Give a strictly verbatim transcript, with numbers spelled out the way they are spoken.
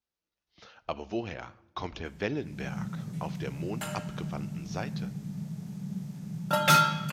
Aber woher kommt der Wellenberg auf der mondabgewandten Seite?